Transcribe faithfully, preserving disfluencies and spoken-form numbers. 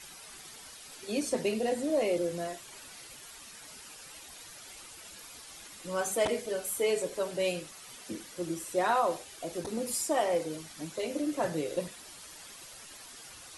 Isso é bem brasileiro, né? Numa série francesa também policial, é tudo muito sério, não tem brincadeira.